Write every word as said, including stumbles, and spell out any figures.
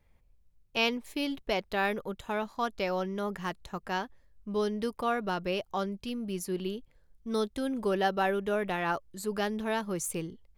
Enfield pattern ওঠৰ শ তেৱন্ন ঘাত থকা বন্দুকৰ বাবে অন্তিম বিজুলী নতুন গোলাবাৰুদৰ দ্বাৰা যোগান ধৰা হৈছিল।